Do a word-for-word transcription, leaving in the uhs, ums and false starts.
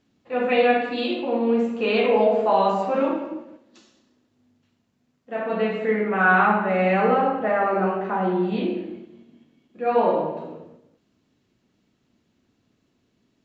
Eu venho aqui com um isqueiro ou fósforo para poder firmar a vela, para ela não cair. Pronto.